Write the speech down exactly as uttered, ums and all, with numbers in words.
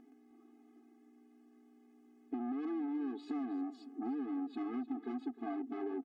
In modern neurosscience, neurons are often classified by their